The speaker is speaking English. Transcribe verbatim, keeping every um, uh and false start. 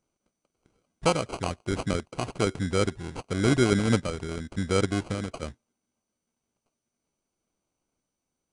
Products like this make Costco Convertibles a leader and innovator in convertible furniture.